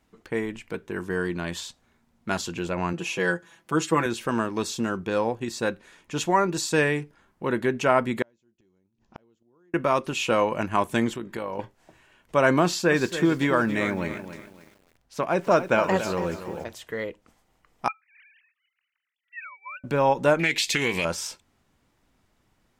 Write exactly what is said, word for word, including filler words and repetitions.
page, but they're very nice messages I wanted to share. First one is from our listener, Bill. He said, just wanted to say what a good job you guys are doing. I was worried about the show and how things would go, but I must say the two of you are nailing it. So I thought that was really cool. That's great. I, Bill, that makes two of us.